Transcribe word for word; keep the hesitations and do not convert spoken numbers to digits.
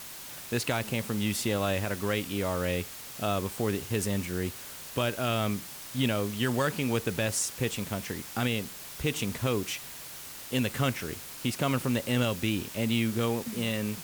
This guy came from U C L A, had a great E R A uh, before the, his injury. But, um, you know, you're working with the best pitching country. I mean, pitching coach in the country. He's coming from the M L B, and you go in